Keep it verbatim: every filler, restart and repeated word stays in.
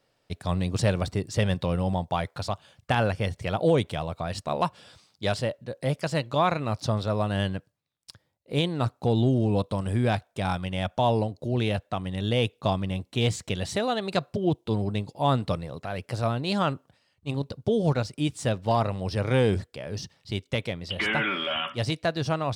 eikä on niin kuin selvästi sementoinut oman paikkansa tällä hetkellä oikealla kaistalla. Ja se, ehkä se Garnacho on sellainen ennakkoluuloton hyökkääminen ja pallon kuljettaminen, leikkaaminen keskelle, sellainen, mikä puuttunut niin kuin Antonilta, eli sellainen ihan niin kuin puhdas itsevarmuus ja röyhkeys siitä tekemisestä. Kyllä. Ja sitten täytyy sanoa